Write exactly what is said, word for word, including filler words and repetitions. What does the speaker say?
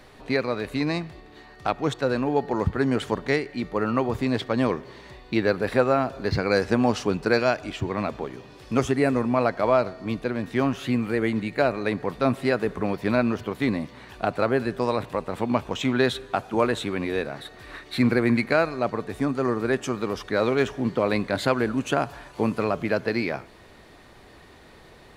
Tierra de Cine apuesta de nuevo por los premios Forqué y por el nuevo cine español, y desde Geda les agradecemos su entrega y su gran apoyo. No sería normal acabar mi intervención sin reivindicar la importancia de promocionar nuestro cine a través de todas las plataformas posibles, actuales y venideras, sin reivindicar la protección de los derechos de los creadores junto a la incansable lucha contra la piratería.